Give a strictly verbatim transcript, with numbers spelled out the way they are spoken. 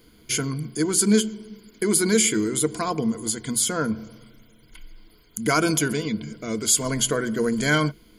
It was an it was an issue. It was a problem. It was a concern. God intervened. Uh, the swelling started going down.